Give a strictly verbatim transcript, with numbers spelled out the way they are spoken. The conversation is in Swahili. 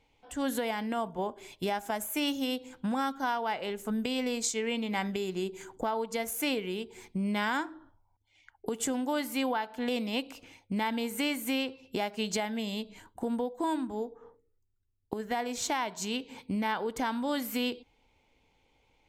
Tuzo ya Nobel ya fasihi mwaka wa elfu mbili ishirini na mbili kwa ujasiri na uchunguzi wa clinic na mizizi ya kijamii, kumbukumbu, udhalishaji na utambuzi